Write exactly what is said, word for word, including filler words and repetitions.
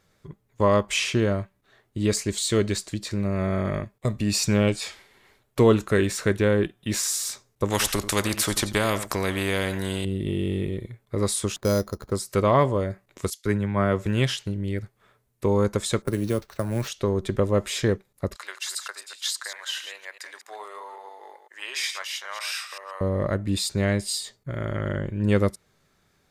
вообще, если все действительно объяснять только исходя из того, что творится у тебя в голове, а не рассуждая как-то здраво, воспринимая внешний мир, то это все приведет к тому, что у тебя вообще отключится критическое мышление. Ты любую вещь начнешь э, объяснять э, не